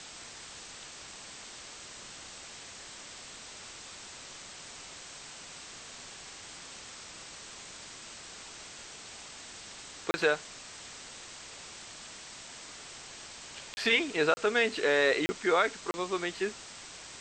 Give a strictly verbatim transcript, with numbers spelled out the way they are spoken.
Pois é. Sim, exatamente. É, e o pior é que provavelmente